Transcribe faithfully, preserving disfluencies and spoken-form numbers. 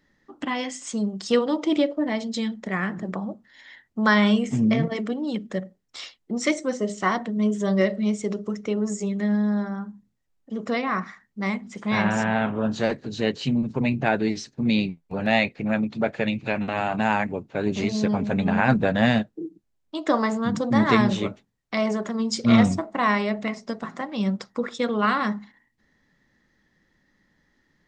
Uma praia, assim, que eu não teria coragem de entrar, tá bom? Mas ela Uhum. é bonita. Não sei se você sabe, mas Angra é conhecido por ter usina nuclear, né? Você conhece? Ah, Bruno, já, já tinha comentado isso comigo, né? Que não é muito bacana entrar na, na água, por causa disso, é Uhum. contaminada, né? Então, mas não é toda a Entendi. água. É exatamente essa Hum, praia perto do apartamento. Porque lá